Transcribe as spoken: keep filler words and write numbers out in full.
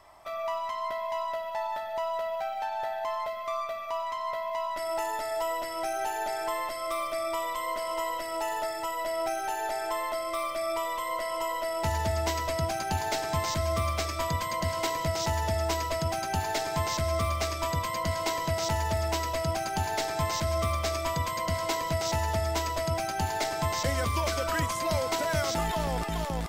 And your thoughts are beat slow down. Come on, come on.